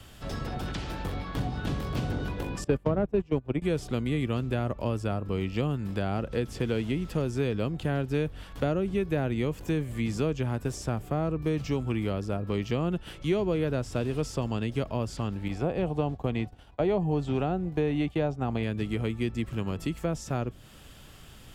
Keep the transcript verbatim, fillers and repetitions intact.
سفارت جمهوری اسلامی ایران در آذربایجان در اطلاعیه‌ای تازه اعلام کرده برای دریافت ویزا جهت سفر به جمهوری آذربایجان یا باید از طریق سامانه آسان ویزا اقدام کنید و یا حضوراً به یکی از نمایندگی‌های دیپلماتیک و سر